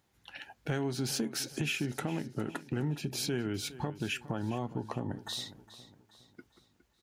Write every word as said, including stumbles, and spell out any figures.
There was a six-issue comic book limited series published by Marvel Comics.